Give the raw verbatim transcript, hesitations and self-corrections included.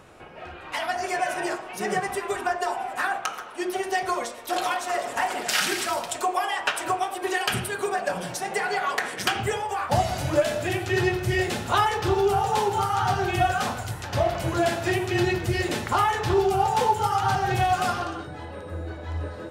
Alors vas-y gamin, c'est bien, c'est bien, mais tu te bouges maintenant, hein? Utilise ta gauche, ton crochet, allez, une jambe, tu comprends là? Tu comprends, tu bouges alors, tu te secoues maintenant, c'est le dernier round, je veux plus en voir. On poulet, dinky dinky, I do over, yeah. On poulet, dinky dinky, I do over.